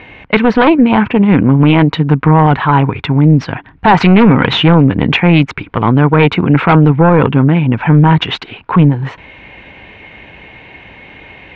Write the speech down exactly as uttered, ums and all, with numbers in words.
It was late in the afternoon when we entered the broad highway to Windsor, passing numerous yeomen and tradespeople on their way to and from the royal domain of Her Majesty, Queen Elizabeth.